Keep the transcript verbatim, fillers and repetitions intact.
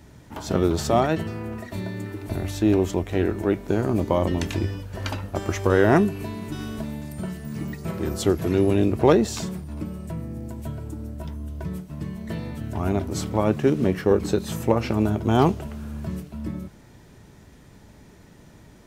Set it aside. Our seal is located right there on the bottom of the upper spray arm. We insert the new one into place. Line up the supply tube, make sure it sits flush on that mount.